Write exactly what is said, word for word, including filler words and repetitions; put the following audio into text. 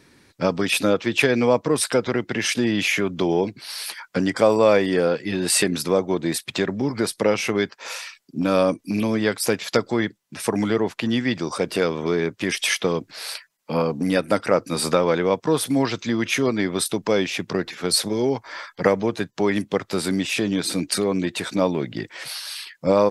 обычно отвечаю на вопросы, которые пришли еще до. Николай, семьдесят два года, из Петербурга, спрашивает, ну, я, кстати, в такой формулировке не видел, хотя вы пишете, что неоднократно задавали вопрос, может ли ученый, выступающий против СВО, работать по импортозамещению санкционной технологии.